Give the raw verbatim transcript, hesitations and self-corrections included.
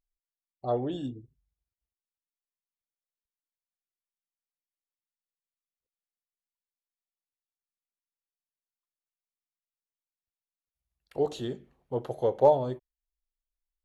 Ah oui, ok. Bah, pourquoi pas, hein.